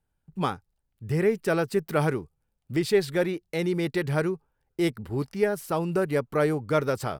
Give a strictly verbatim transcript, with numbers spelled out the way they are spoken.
मा धेरै चलचित्रहरू, विशेष गरी एनिमेटेडहरू, एक भुतिया सौन्दर्य प्रयोग गर्दछ।